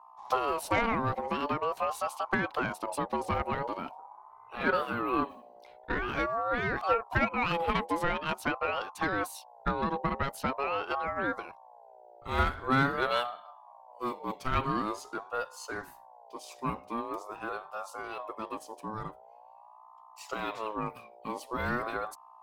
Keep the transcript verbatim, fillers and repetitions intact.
Hey, so you're welcome to the Enemy three sixty podcast. I'm so pleased to have you on today. Yeah, you're, um, your partner in Half Design at Samurai. Tell us a little bit about Samurai and your role there. Uh, well, the, the title is a bit self-descriptive as the head of design, but then it's sort of strategy work as well.